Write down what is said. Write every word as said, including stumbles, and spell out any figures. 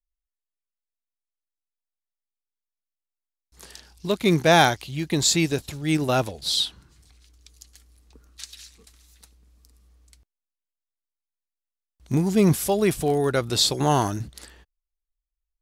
Looking back, you can see the three levels. Moving fully forward of the salon,